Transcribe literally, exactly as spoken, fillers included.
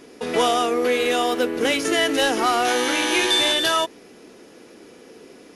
Worry all the place in the hurry.